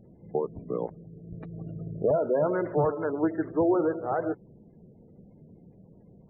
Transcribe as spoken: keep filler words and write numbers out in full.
Important, Bill. Yeah, damn important, and we could go with it. I just...